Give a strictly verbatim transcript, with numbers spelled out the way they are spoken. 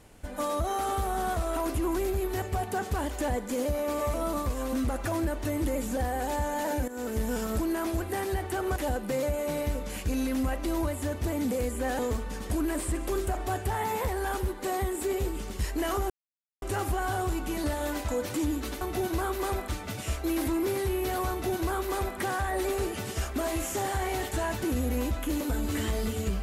Haujui nimepata pataje mpaka unapendeza. Kuna muda natamakabe ili mradi uweze pendeza. Kuna siku nitapata hela mpenzi na utavaa wigi la koti. Wangu mama nivumilie, wangu mama mkali, maisha yatabiriki.